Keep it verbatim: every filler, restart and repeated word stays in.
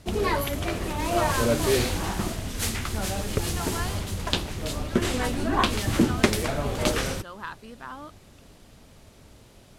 So happy about.